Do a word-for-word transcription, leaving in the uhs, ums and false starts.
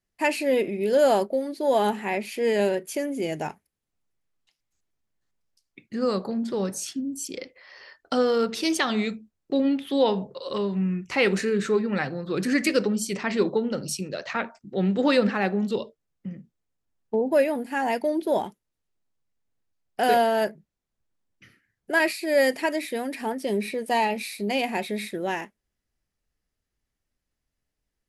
它是娱乐、工作还是清洁的？娱乐、工作、清洁，呃，偏向于工作，嗯，它也不是说用来工作，就是这个东西它是有功能性的，它我们不会用它来工作，嗯，不会用它来工作。对，呃，那是它的使用场景是在室内还是室外？